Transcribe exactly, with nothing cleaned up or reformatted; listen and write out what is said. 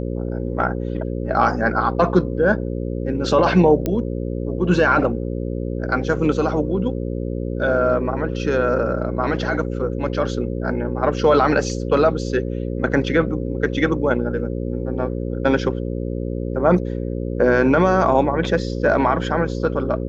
يعني اعتقد ده ان صلاح موجود وجوده زي عدمه. انا شايف ان صلاح وجوده آه ما عملش آه ما عملش حاجه في ماتش ارسنال، يعني ما اعرفش هو اللي عامل اسيست ولا لا، بس ما كانش جاب ما كانش جاب اجوان غالبا اللي انا اللي انا شفته. تمام. آه انما هو ما عملش اسيست، ما اعرفش عمل اسيستات ولا لا.